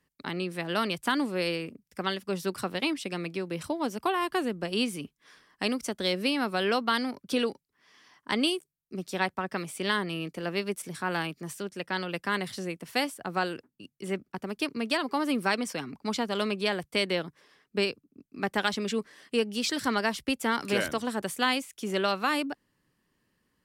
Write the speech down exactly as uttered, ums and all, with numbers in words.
אני ואלון יצאנו והתכוון לפגוש זוג חברים שגם הגיעו באיחור, אז הכל היה כזה באיזי. היינו קצת רעבים, אבל לא באנו, כאילו, אני מכירה את פארק המסילה, אני תל אביבית, סליחה להתנסות לכאן או לכאן, איך שזה יתפס, אבל זה, אתה מגיע, מגיע למקום הזה עם וייב מסוים, כמו שאתה לא מגיע לתדר, במטרה שמישהו יגיש לך מגש פיצה, כן. ויחתוך לך את הסלייס, כי זה לא הווייב,